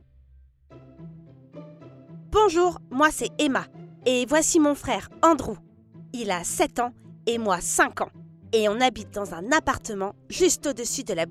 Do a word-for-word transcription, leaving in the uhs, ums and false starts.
Bonjour, moi c'est Emma et voici mon frère Andrew. Il a sept ans et moi cinq ans et on habite dans un appartement juste au-dessus de la